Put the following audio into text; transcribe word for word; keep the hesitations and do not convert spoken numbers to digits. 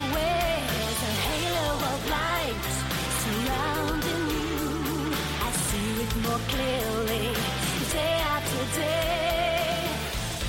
Where's a halo of light surrounding you? I see it more clearly day after day.